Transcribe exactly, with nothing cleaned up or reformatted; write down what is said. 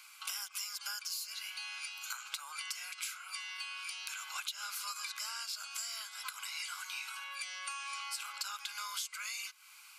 Bad things about the city, I'm told that they're true. Better watch out for those guys out there, they're gonna hit on you. So don't talk to no stranger.